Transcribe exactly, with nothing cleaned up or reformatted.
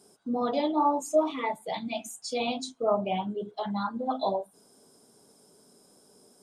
Model also has an exchange program with a number of